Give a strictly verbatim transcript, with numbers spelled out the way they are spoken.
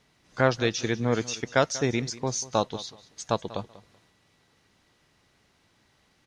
каждой очередной ратификации Римского статута.